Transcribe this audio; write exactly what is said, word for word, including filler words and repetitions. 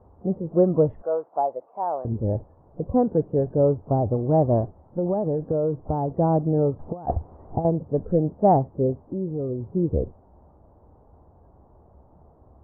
Missus Wimbush goes by the calendar. The temperature goes by the weather. The weather goes by God knows what. And the princess is easily heated.